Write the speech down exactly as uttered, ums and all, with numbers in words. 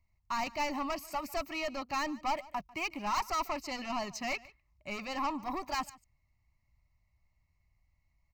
आइ काल्हि हमर सबसँ प्रिय दोकान पर अतेक रास ऑफर चलि रहल छैक। एहि बेर हम बहुत रास